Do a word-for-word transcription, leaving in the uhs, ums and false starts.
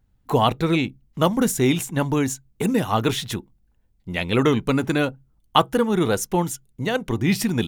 ക്വാർട്ടറിൽ നമ്മുടെ sales numbers എന്നെ ആകർഷിച്ചു. ഞങ്ങളുടെ ഉൽപ്പന്നത്തിന് അത്തരമൊരു റെസ്പോൺസ് ഞാൻ പ്രതീക്ഷിച്ചിരുന്നില്ല.